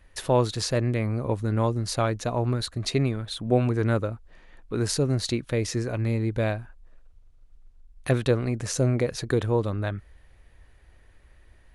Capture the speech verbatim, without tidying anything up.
Falls descending over the northern sides are almost continuous, one with another, but the southern steep faces are nearly bare. Evidently the sun gets a good hold on them.